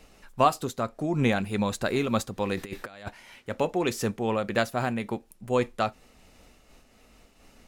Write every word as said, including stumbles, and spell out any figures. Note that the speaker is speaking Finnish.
vastustaa kunnianhimoista ilmastopolitiikkaa ja, ja populistisen puolueen pitäisi vähän niin kuin voittaa